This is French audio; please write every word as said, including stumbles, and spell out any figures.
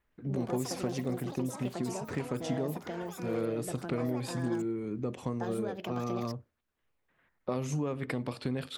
Bon, pas aussi fatigant que le tennis, mais qui est aussi très fatigant. Euh, ça te permet aussi de d'apprendre à, à jouer avec un partenaire, parce